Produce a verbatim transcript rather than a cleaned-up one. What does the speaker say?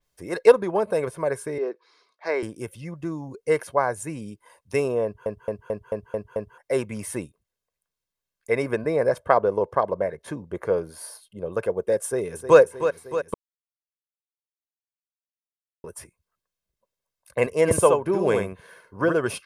See, it, it'll be one thing if somebody said, "Hey, if you do X, Y, Z, then and and and and, and, and A, B, C." And even then, that's probably a little problematic too, because you know, look at what that says. But but but and in so doing, really restrict